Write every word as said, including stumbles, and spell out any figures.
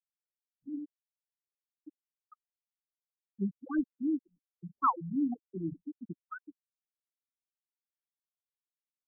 Before Jesus, how you have been